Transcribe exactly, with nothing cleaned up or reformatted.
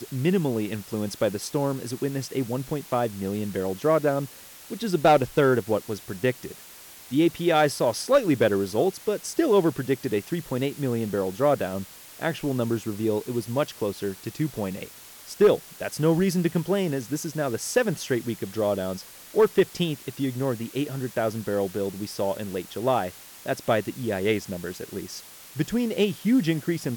minimally influenced by the storm as it witnessed a one point five million barrel drawdown, which is about a third of what was predicted. The A P I saw slightly better results, but still overpredicted a three point eight million barrel drawdown. Actual numbers reveal it was much closer to two point eight. Still, that's no reason to complain, as this is now the seventh straight week of drawdowns, or fifteenth if you ignore the eight hundred thousand barrel build we saw in late July. That's by the E I A's numbers, at least. Between a huge increase in